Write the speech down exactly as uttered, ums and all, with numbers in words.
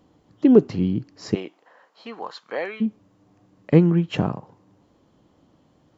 Timothy said he was very angry child.